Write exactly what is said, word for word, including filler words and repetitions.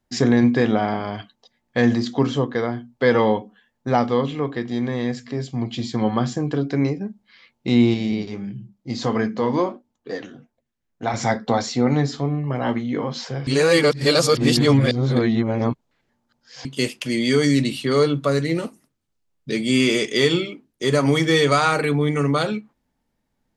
excelente la, el discurso que da, pero la dos lo que tiene es que es muchísimo más entretenida y, y sobre todo el- las actuaciones son maravillosas. Le da Graciela Asociación Y eso se oye, ¿verdad? que escribió y dirigió El Padrino, de que él era muy de barrio, muy normal,